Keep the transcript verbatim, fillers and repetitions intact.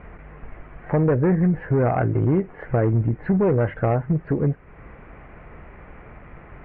Von der Wilhelmshöher Allee zweigen die Zubringerstraßen zu ins